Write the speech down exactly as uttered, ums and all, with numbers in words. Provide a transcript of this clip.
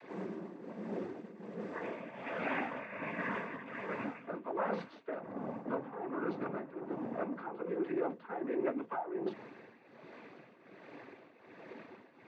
The last step of overestimating the continuity of timing and firing.